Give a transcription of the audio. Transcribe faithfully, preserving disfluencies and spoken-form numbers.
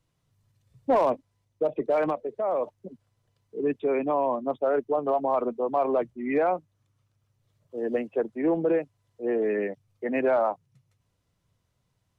No, se hace cada vez más pesado. El hecho de no, no saber cuándo vamos a retomar la actividad, eh, la incertidumbre, eh, genera